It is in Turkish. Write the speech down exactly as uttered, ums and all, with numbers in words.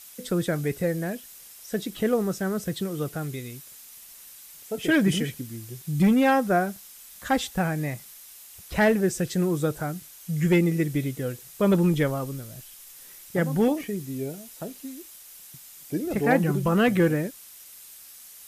çalışan veteriner saçı kel olmasına rağmen saçını uzatan biriydi. Saç Şöyle düşün. Gibiydi. Dünyada kaç tane kel ve saçını uzatan güvenilir biri gördün? Bana bunun cevabını ver. Ya ama bu şeydi ya. Sanki tekrar diyorum, bana göre